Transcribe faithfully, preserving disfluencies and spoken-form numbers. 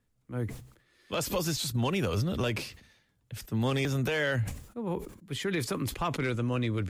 Like, well, I suppose it's just money, though, isn't it? Like, if the money isn't there, oh, but surely if something's popular, the money would